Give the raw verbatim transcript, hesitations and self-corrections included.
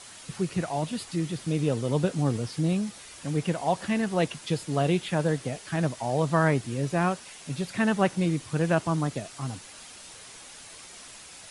if we could all just do just maybe a little bit more listening, and we could all kind of like just let each other get kind of all of our ideas out and just kind of like maybe put it up on like a on a